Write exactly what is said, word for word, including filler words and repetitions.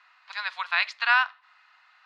Poción de fuerza extra.